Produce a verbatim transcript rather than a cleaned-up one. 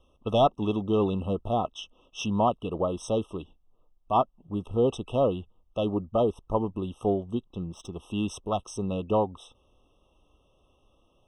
Without the little girl in her pouch, she might get away safely, but with her to carry, they would both probably fall victims to the fierce blacks and their dogs.